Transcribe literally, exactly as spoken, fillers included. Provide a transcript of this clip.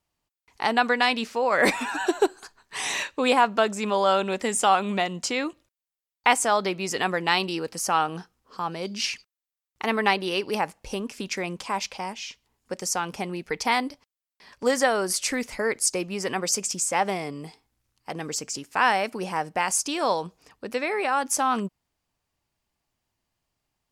At number ninety-four, we have Bugsy Malone with his song Men two. S L debuts at number ninety with the song Homage. At number ninety-eight, we have Pink featuring Cash Cash with the song Can We Pretend. Lizzo's Truth Hurts debuts at number sixty-seven. At number sixty-five, we have Bastille with the very odd song